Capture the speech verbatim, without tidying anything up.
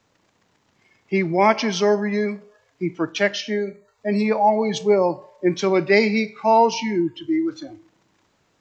He watches over you, He protects you, and He always will until the day He calls you to be with Him.